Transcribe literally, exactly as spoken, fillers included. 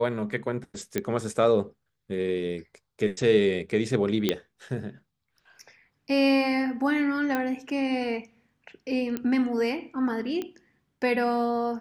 Bueno, ¿qué cuentas? Este, ¿cómo has estado? Eh, ¿qué dice, qué dice Bolivia? Eh, bueno, la verdad es que eh, me mudé a Madrid, pero